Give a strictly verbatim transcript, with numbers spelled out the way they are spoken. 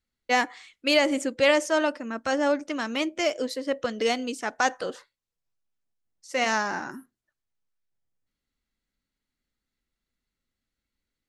Ya, mira, si supieras todo lo que me ha pasado últimamente, usted se pondría en mis zapatos. O sea,